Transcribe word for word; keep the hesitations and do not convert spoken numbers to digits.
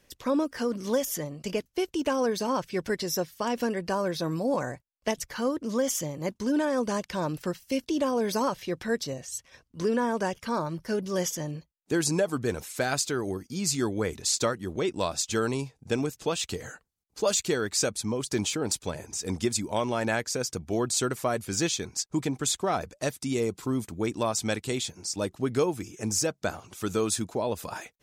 Promo code LISTEN to get fifty dollars off your purchase of five hundred dollars or more. That's code LISTEN at Blue Nile dot com for fifty dollars off your purchase. Blue Nile dot com, code LISTEN. There's never been a faster or easier way to start your weight loss journey than with PlushCare. PlushCare accepts most insurance plans and gives you online access to board-certified physicians who can prescribe F D A-approved weight loss medications like Wegovy and Zepbound for those who qualify.